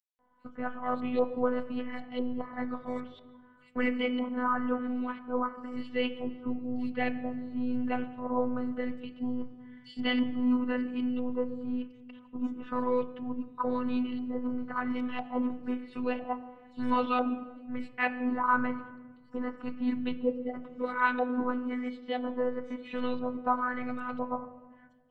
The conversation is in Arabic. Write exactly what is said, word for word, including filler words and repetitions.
فالرب يقول فيها أيها الخرس ولذلك لعلهم واحدة واحدة إزاي تنسوه ذا البنزين ذا الفروم ذا الفتن ذا النيو ذا الإنو ذا الزيت والشروط والقوانين التي نتعلمها ألف بالسواء النظر من قبل العمل. من الكثير بتبدأ تطلع عمل وهي لسه ما درستش نظر طبعا يا جماعة الله.